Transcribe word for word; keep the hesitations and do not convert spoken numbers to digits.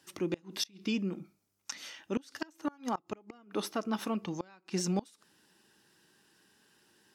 v průběhu tří týdnů. Ruská strana měla problém dostat na frontu vojáky z Moskvy.